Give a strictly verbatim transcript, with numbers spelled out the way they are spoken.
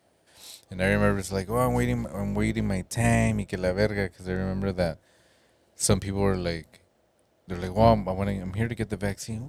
And I remember it's like, oh, I'm waiting, I'm waiting my time, y que la verga, because I remember that some people were like, they're like, well, I'm, I wanna, I'm here to get the vaccine. Who